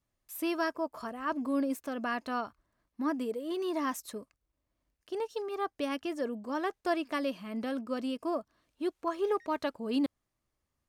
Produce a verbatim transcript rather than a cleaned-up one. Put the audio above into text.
सेवाको खराब गुणस्तरबाट म धेरै निराश छु, किनकि मेरा प्याकेजहरू गलत तरिकाले ह्यान्डल गरिएको यो पहिलो पटक होइन।